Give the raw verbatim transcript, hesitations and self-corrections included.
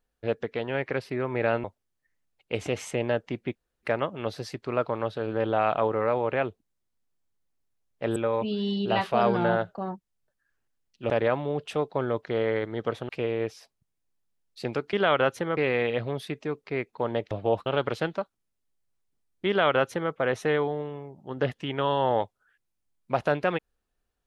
Desde pequeño he crecido mirando esa escena típica, ¿no? No sé si tú la conoces, de la aurora boreal, el, lo, Sí, la la fauna. conozco. Lo haría mucho con lo que mi persona que es. Siento que la verdad se me que es un sitio que conecta los bosques representa y la verdad se me parece un, un destino bastante amigable.